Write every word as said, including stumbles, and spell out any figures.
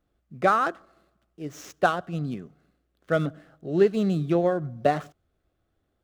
God is stopping you from living your best